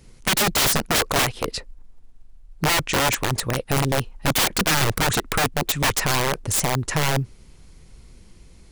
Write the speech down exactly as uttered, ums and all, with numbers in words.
but it doesn't look like it. Lord George went away early, and Doctor Barry thought it prudent to retire at the same time.